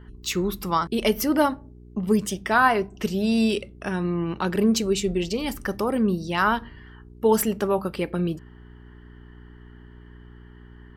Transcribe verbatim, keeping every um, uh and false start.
чувства. И отсюда вытекают три эм, ограничивающие убеждения, с которыми я после того, как я помедитировала,